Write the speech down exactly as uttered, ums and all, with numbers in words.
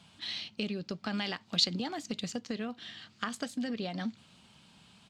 ir YouTube kanale. O šiandieną svečiuose turiu Astą Sidabrienę.